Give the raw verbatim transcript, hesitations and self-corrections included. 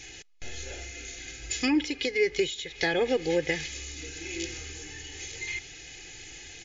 мультики две тысячи второго года.